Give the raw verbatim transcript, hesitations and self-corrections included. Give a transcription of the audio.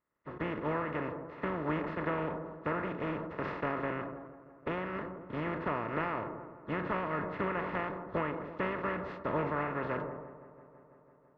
to beat Oregon two weeks ago, thirty-eight to seven in Utah. Now, Utah are two and a half point favorites. The over-unders at